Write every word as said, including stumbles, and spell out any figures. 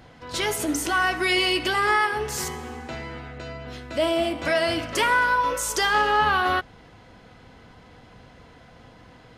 Just some slippery glance, they break down stuff.